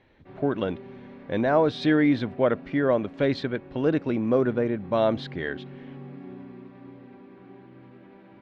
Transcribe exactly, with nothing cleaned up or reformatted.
Portland, and now a series of what appear on the face of it politically motivated bomb scares.